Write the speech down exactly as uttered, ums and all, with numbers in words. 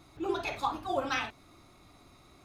มึงมาเก็บของให้กูทำไม